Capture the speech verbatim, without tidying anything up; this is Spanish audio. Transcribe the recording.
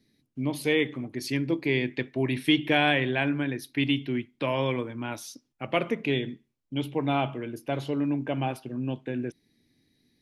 no sé, como que siento que te purifica el alma, el espíritu y todo lo demás. Aparte que no es por nada, pero el estar solo en un camastro, en un hotel